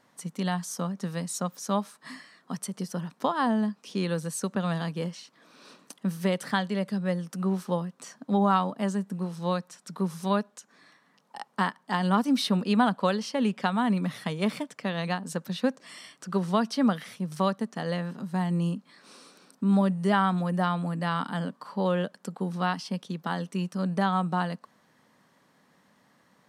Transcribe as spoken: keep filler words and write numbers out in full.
רציתי לעשות, וסוף סוף הוצאתי אותו לפועל, כאילו זה סופר מרגש. והתחלתי לקבל תגובות, וואו, איזה תגובות, תגובות, אני לא יודעת אם שומעים על הקול שלי, כמה אני מחייכת כרגע, זה פשוט תגובות שמרחיבות את הלב, ואני מודה, מודה, מודה על כל תגובה שקיבלתי, תודה רבה לכם.